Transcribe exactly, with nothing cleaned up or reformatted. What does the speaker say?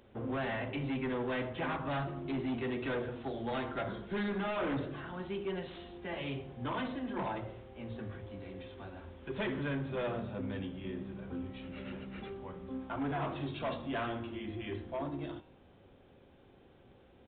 Where is he going to wear Gabba? Is he going to go for full lycra? Who knows? How is he going to stay nice and dry in some pretty dangerous weather? The tape presenter has had many years of evolution to get to this point, and without his trusty Allen keys, he is finding it